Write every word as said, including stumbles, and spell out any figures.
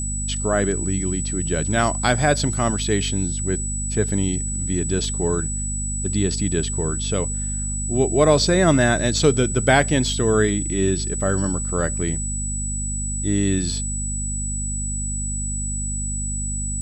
describe it legally to a judge. Now, I've had some conversations with Tiffany via Discord, the D S D Discord. So w- what I'll say on that, and so the, the back end story is, if I remember correctly, is